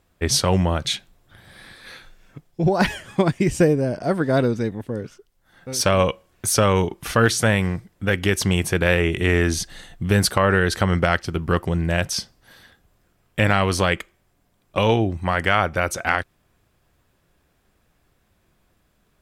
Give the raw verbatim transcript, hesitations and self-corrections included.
so much. Why? Why you say that? I forgot it was April first. So, so first thing that gets me today is Vince Carter is coming back to the Brooklyn Nets, and I was like, "Oh my God, that's act."